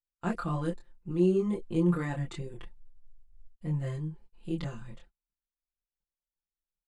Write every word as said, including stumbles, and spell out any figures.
I call it mean ingratitude. And then he died.